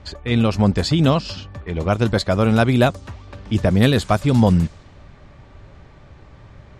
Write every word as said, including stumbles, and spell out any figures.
en Los Montesinos, el hogar del pescador en la vila, y también el espacio Monte